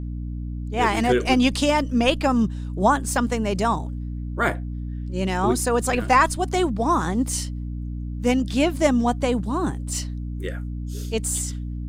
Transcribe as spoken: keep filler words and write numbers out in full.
Yeah, and it, and you can't make them want something they don't. Right. You know, we, so it's like yeah. if that's what they want, then give them what they want. Yeah. It's